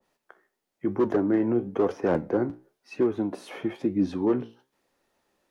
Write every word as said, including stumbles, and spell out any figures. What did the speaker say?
Yewwi-d amaynut ddurt iɛeddan s yiwet n tesfift i yezwel